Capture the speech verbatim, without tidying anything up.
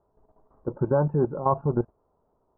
The presenters also discussed